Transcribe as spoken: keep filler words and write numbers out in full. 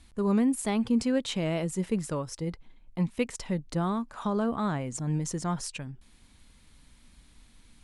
The woman sank into a chair as if exhausted and fixed her dark, hollow eyes on Missus Ostrom.